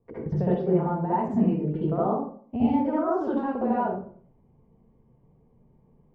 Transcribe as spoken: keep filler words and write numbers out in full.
especially among vaccinated people. And it'll also talk about